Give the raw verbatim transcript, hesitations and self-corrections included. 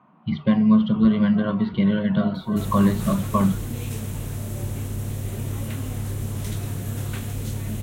He spent most of the remainder of his career at All Souls College, Oxford.